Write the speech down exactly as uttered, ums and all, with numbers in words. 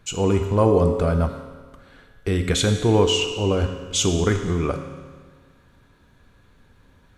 Se oli lauantaina, eikä sen tulos ole suuri yllätys.